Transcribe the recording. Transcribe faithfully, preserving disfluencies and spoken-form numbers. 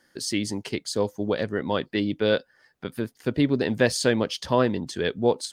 the season kicks off or whatever it might be. But but for, for people that invest so much time into it, what's